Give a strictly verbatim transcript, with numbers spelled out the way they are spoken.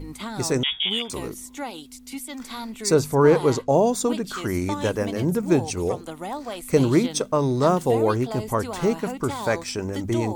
in town. He's saying we'll go straight to Saint Andrew's Says, for Square, it was also decreed that an individual can reach a level where he can partake of perfection and be